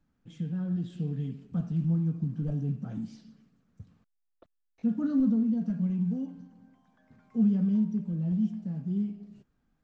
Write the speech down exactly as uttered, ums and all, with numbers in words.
Sobre patrimonio cultural del país. Recuerdo cuando vine a Tacuarembó, obviamente con la lista de